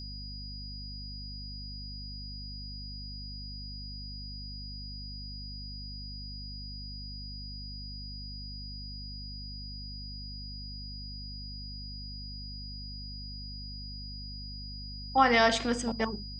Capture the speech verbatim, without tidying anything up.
Olha, eu acho que você me deu